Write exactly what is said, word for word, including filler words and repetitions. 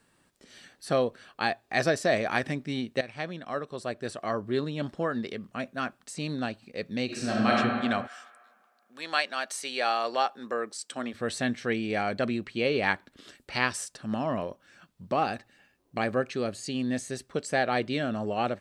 So, I, as I say, I think the that having articles like this are really important. It might not seem like it makes much of, you know, we might not see uh, Lautenberg's twenty-first century uh, W P A Act pass tomorrow, but by virtue of seeing this, this puts that idea in a lot of